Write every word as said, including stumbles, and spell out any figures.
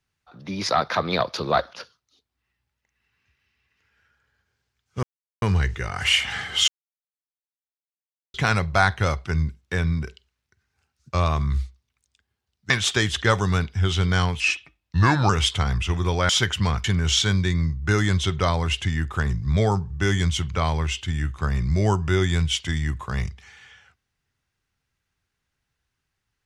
these are coming out to light. Oh my gosh. So kind of back up and, and um, the United States government has announced numerous times over the last six months and is sending billions of dollars to Ukraine, more billions of dollars to Ukraine, more billions to Ukraine.